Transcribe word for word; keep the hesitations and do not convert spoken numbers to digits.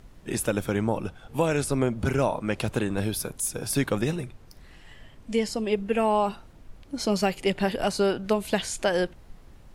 istället för i moll. Vad är det som är bra med Katarinahusets psykavdelning? Det som är bra, som sagt, är pers- alltså de flesta i